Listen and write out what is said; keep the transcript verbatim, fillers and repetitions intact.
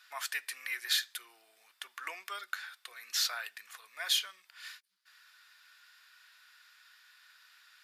με αυτή την είδηση του, του Bloomberg, το Inside Information.